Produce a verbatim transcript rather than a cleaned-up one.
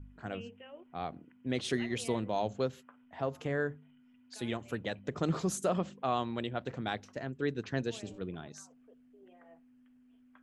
kind of um, make sure you're still involved with healthcare so you don't forget the clinical stuff um, when you have to come back to M three. The transition is really nice.